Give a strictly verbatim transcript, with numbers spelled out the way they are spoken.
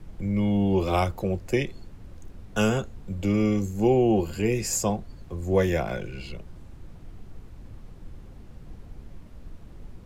nous raconter un de vos récents voyages.